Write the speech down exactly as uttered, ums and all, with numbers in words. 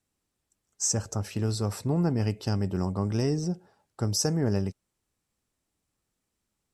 Certains philosophes non américains mais de langue anglaise, comme Samuel Alexander,